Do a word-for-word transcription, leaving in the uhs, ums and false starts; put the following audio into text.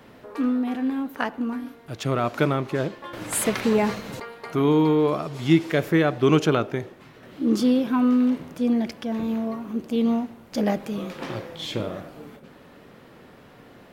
मेरा नाम फातिमा है। अच्छा, और आपका नाम क्या है? सफिया। तो अब ये कैफ़े आप दोनों चलाते हैं? जी, हम तीन लड़कियां हैं, वो हम तीनों चलाते हैं। अच्छा,